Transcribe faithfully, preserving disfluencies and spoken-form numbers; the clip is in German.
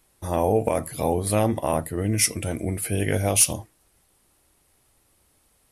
Hao war grausam, argwöhnisch und ein unfähiger Herrscher.